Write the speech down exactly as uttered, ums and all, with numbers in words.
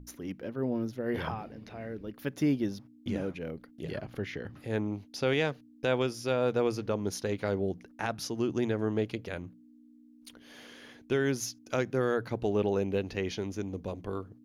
sleep. Everyone was very yeah. hot and tired. Like fatigue is yeah. no joke. Yeah. yeah, for sure. And so yeah, that was uh, that was a dumb mistake. I will absolutely never make again. There's uh, there are a couple little indentations in the bumper